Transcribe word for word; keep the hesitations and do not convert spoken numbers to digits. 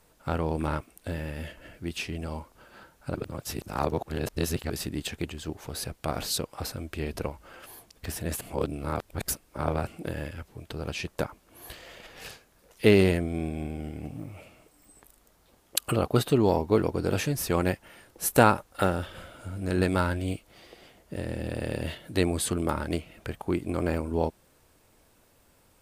a Roma, eh, vicino alla Benoazzi Lago, quell'estesi che si dice che Gesù fosse apparso a San Pietro, che se ne stava eh, appunto dalla città. E, mh, allora questo luogo, il luogo dell'ascensione, sta eh, nelle mani eh, dei musulmani, per cui non è un luogo